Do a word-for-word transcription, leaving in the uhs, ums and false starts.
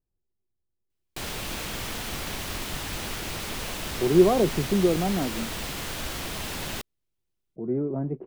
Orayı var ya kesin görmen lazım. Orayı bence